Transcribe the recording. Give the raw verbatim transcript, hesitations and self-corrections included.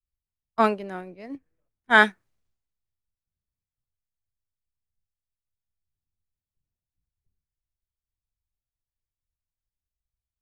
On gün on gün. Ha.